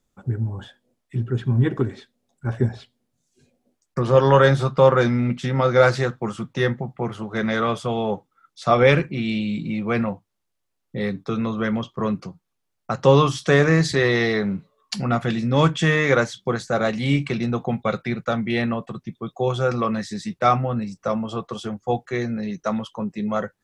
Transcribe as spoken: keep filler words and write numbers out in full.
Nos vemos el próximo miércoles. Gracias. Profesor Lorenzo Torres, muchísimas gracias por su tiempo, por su generoso saber y, y bueno, eh, entonces nos vemos pronto. A todos ustedes, eh, una feliz noche, gracias por estar allí, qué lindo compartir también otro tipo de cosas, lo necesitamos, necesitamos otros enfoques, necesitamos continuar